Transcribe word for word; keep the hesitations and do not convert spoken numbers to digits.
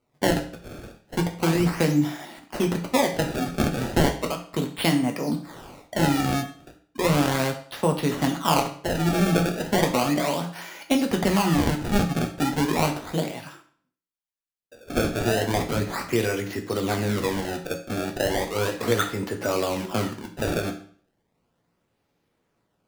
att polisen tillförsäkrade till kännedom tjugoarton, föregående år. Ändå tycker man att det är allt fler. Man kan inte stirra riktigt på de här numren och helst inte tala om